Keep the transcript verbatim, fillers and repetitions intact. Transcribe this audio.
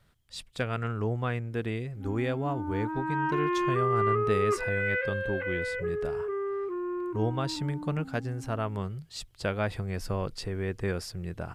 십자가는 로마인들이 노예와 외국인들을 처형하는 데에 사용했던 도구였습니다. 로마 시민권을 가진 사람은 십자가형에서 제외되었습니다.